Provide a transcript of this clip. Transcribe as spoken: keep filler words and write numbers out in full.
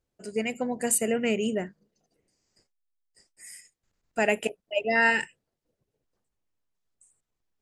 Tú tienes como que hacerle una herida para que traiga,